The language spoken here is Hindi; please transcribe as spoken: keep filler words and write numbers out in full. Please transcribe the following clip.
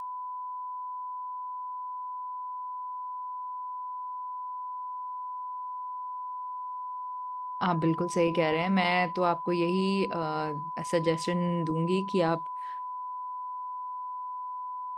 आप बिल्कुल सही कह रहे हैं। मैं तो आपको यही सजेशन दूंगी कि आप